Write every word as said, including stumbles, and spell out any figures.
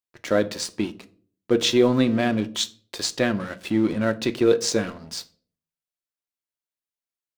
tried to speak, but she only managed to stammer a few inarticulate sounds.